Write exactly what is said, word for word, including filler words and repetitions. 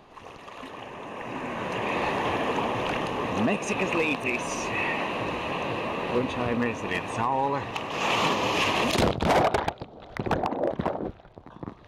Meksikas līcis. Punčājamies, riet saule.